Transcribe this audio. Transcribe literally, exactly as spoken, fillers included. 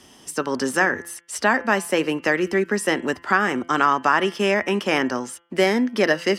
desserts. Start by saving thirty-three percent with Prime on all body care and candles. Then get a fifty